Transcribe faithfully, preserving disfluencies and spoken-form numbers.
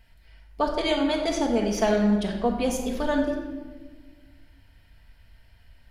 Posteriormente se realizaron muchas copias y fueron